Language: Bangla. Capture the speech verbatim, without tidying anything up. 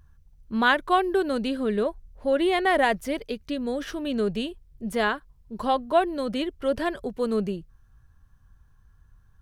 মার্কণ্ড নদী হল হরিয়ানা রাজ্যের একটি মৌসুমী নদী, যা ঘগ্গর নদীর প্রধান উপনদী।